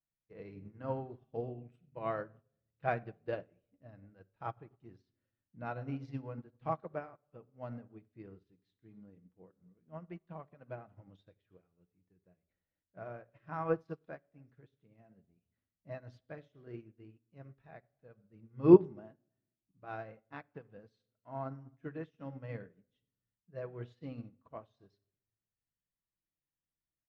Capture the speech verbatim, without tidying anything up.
a no-holds-barred kind of day. And the topic is not an easy one to talk about, but one that we feel is extremely important. We're going to be talking about homosexuality today, uh, how it's affecting Christianity, and especially the impact of the movement by activists on traditional marriage that we're seeing across this